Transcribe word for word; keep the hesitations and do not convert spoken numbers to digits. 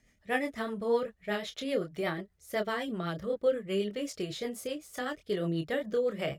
रणथंभौर राष्ट्रीय उद्यान Sawai Madhopur railway station से सात किलोमीटर दूर है।